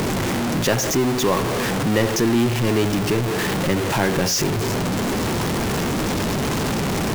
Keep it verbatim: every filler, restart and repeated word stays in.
Justin Zhuang, Natalie Hennigan, and Parga Singh.